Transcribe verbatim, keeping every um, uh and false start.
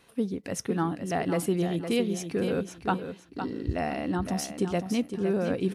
parce que la, la, la sévérité risque, enfin, l'intensité de l'apnée peut euh,